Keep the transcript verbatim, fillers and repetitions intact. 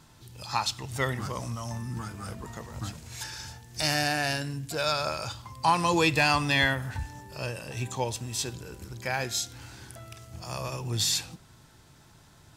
hospital, very right. well known right, right, recovery hospital. Right. And uh, on my way down there, uh, he calls me. He said the, the guy's uh, was